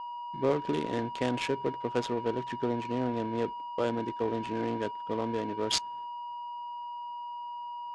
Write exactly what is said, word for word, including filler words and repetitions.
Berkeley, and Ken Shepard, Professor of Electrical Engineering and Biomedical Engineering at Columbia University.